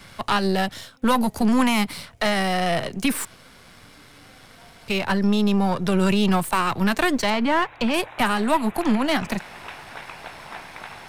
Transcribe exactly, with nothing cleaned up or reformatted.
al luogo comune eh, di che al minimo dolorino fa una tragedia, e al luogo comune altrettanto